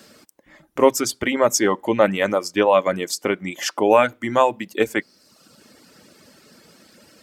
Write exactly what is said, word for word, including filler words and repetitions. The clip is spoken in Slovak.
Proces prijímacieho konania na vzdelávanie v stredných školách by mal byť efektívny.